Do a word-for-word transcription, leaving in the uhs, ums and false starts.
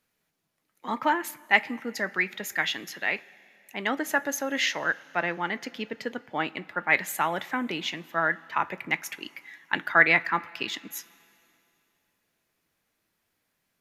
Well, class, that concludes our brief discussion today. I know this episode is short, but I wanted to keep it to the point and provide a solid foundation for our topic next week on cardiac complications.